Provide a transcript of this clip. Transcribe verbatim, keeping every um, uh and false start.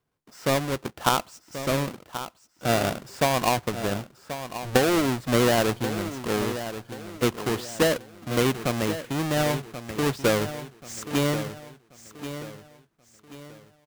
some with the tops, some tops uh, sawn off of them, bowls made out of human skulls, a corset made from a female torso, skin, skin.